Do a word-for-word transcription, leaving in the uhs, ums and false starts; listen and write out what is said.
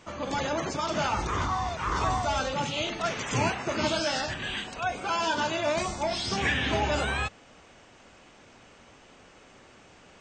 この前破ってしまうのか。さあ出まし、おっとくださいね。さあ投げよう。おっとどうなる。